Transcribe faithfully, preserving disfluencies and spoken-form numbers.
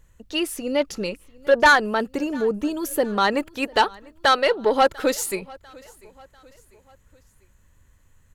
ਕੀ senate ਨੇ ਪ੍ਰਧਾਨ ਮੰਤਰੀ ਮੋਦੀ ਨੂੰ ਸਨਮਾਨਿਤ ਕੀਤਾ ਤਾਂ ਮੈਂ ਬਹੁਤ ਖੁਸ਼ ਸੀ।